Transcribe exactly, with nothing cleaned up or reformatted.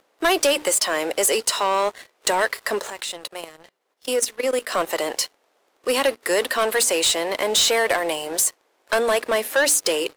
My date this time is a tall, dark-complexioned man. He is really confident. We had a good conversation and shared our names. Unlike my first date,